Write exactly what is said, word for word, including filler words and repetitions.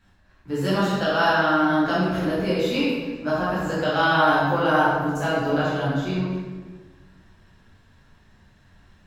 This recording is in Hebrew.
וזה מה שקרה גם מבחינתי האישית, ואחר כך זה קרה כל הקבוצה הגדולה של האנשים.